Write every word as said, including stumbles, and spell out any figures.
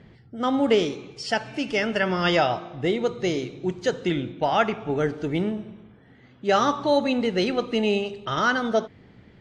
നമ്മുടെ ശക്തി കേന്ദ്രമായ ദൈവത്തെ ഉച്ചത്തിൽ പാടി പുകഴ്ത്തുവിൻ. യാക്കോബിൻ്റെ ദൈവത്തിന് ആനന്ദ